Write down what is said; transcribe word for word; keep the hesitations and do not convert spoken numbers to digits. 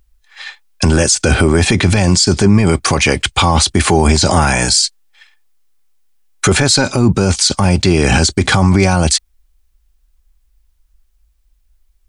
and lets the horrific events of the Mirror Project pass before his eyes. Professor Oberth's idea has become reality.